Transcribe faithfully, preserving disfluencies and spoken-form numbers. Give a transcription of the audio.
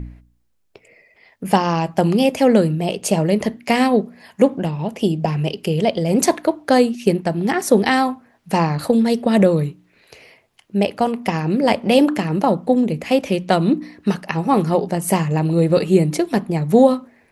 Và Tấm nghe theo lời mẹ trèo lên thật cao. Lúc đó thì bà mẹ kế lại lén chặt gốc cây khiến Tấm ngã xuống ao và không may qua đời. Mẹ con Cám lại đem Cám vào cung để thay thế Tấm, mặc áo hoàng hậu và giả làm người vợ hiền trước mặt nhà vua.